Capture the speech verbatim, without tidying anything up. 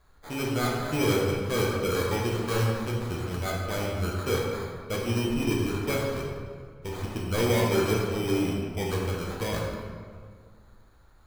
He was not sure at first that her overstrung senses were not playing her tricks, but he repeated his question, and she could no longer disbelieve or misunderstand.